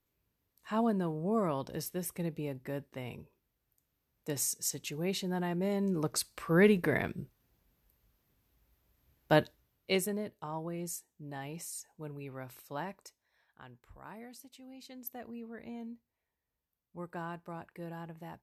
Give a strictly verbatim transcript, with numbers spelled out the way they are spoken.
How in the world is this going to be a good thing? This situation that I'm in looks pretty grim. But isn't it always nice when we reflect on prior situations that we were in, where God brought good out of that